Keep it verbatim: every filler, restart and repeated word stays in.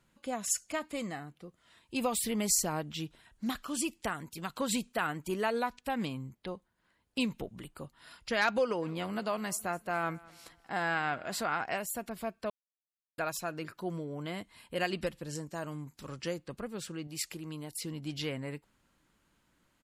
che ha scatenato i vostri messaggi, ma così tanti, ma così tanti, l'allattamento in pubblico. Cioè a Bologna una donna è stata, eh, insomma, è stata fatta dalla sala del comune, era lì per presentare un progetto proprio sulle discriminazioni di genere.